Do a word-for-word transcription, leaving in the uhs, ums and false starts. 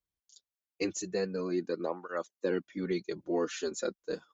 Incidentally, the number of therapeutic abortions at the